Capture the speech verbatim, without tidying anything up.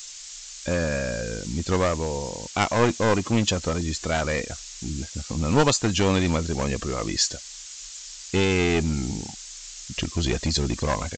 eh, mi trovavo ah, ho, ho ricominciato a registrare una nuova stagione di Matrimonio a prima vista, e cioè così a titolo di cronaca,